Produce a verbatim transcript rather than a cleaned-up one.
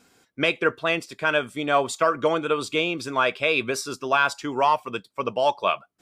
make their plans to kind of, you know, start going to those games and like, hey, this is the last hurrah for the for the ball club?